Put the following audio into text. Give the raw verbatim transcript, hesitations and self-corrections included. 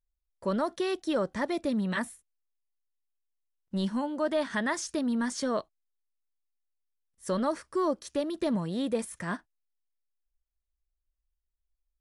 このケーキを食べてみます。日本語で話してみましょう。その服を着てみてもいいですか？